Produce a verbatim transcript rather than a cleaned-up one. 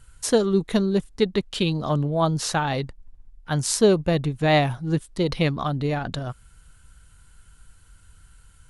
Sir Lucan lifted the king on one side, and Sir Bedivere lifted him on the other.